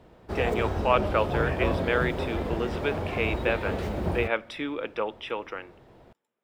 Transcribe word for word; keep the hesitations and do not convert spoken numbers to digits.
Daniel Clodfelter is married to Elizabeth K. Bevan. They have two adult children.